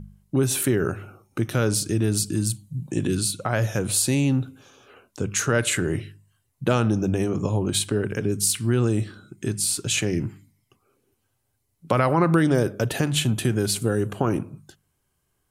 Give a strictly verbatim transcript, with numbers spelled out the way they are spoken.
with fear, because it is is it is I have seen the treachery done in the name of the Holy Spirit, and it's really it's a shame. But I want to bring that attention to this very point.